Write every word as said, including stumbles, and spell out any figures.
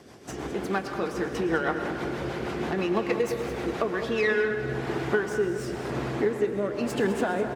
It's much closer to Europe. I mean, look at this over here versus here's the more eastern side.